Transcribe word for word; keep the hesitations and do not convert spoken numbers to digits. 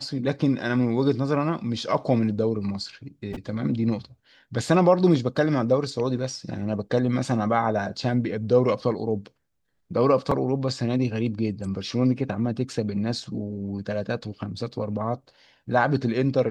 لكن انا من وجهة نظري انا مش اقوى من الدوري المصري، إيه تمام، دي نقطة. بس انا برضو مش بتكلم عن الدوري السعودي بس، يعني انا بتكلم مثلا بقى على تشامبي دوري ابطال اوروبا. دوري ابطال اوروبا السنه دي غريب جدا، برشلونه دي كانت عماله تكسب الناس وثلاثات وخمسات واربعات، لعبت الانتر